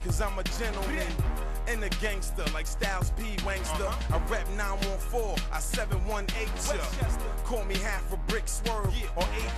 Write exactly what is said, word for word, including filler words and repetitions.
cause I'm a gentleman and a gangster, like Styles P. Wangster. Uh-huh. I rap nine one four, I seven one eight ya. Call me half a brick swerve, yeah. Or eight